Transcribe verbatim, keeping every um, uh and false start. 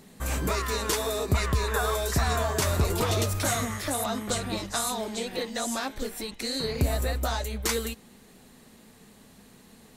Making love, making love, she don't want it wrong. Come, come, I'm fucking on. Nigga know my pussy good. Everybody really